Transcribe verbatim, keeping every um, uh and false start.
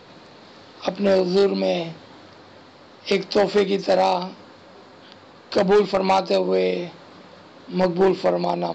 अपने हुजूर में एक तोहफे की तरह कबूल फरमाते हुए मकबूल फरमाना।